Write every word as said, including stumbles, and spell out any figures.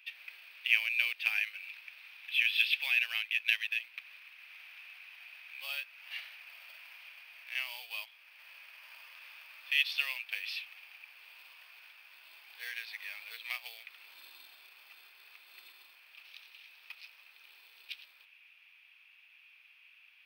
you know, in no time, and she was just flying around getting everything. But, you know, oh well. To each their own pace. There it is again. There's my hole.